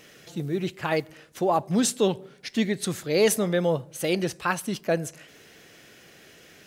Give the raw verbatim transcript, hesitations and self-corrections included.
Die Möglichkeit, vorab Musterstücke zu fräsen und wenn wir sehen, das passt nicht ganz,